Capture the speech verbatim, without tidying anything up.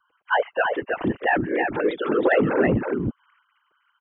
I started off the stab on the way home.